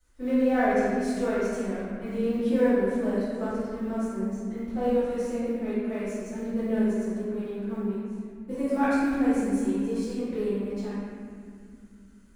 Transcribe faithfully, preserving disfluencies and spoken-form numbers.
Familiarity destroys terror, and the incurable flirt fluttered her muslins and played off her second-rate graces under the noses of the grinning convicts, with as much complacency as if she had been in a chapel.